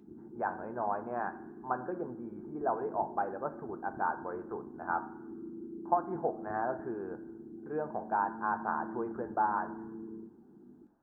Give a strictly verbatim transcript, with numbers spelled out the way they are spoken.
อย่างน้อยๆเนี่ยมันก็ยังดีที่เราได้ออกไปแล้วก็สูดอากาศบริสุทธิ์นะครับข้อที่หกนะฮะก็คือเรื่องของการอาสาช่วยเพื่อนบ้าน